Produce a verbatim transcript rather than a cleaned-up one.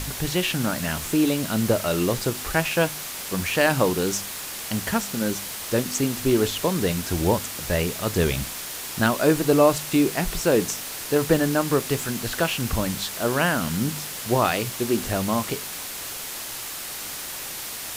position right now, feeling under a lot of pressure from shareholders, and customers don't seem to be responding to what they are doing. Now, over the last few episodes, there have been a number of different discussion points around why the retail market